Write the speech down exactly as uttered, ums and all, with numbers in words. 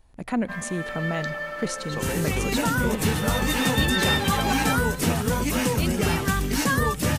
I cannot conceive how men, Christians, can make such a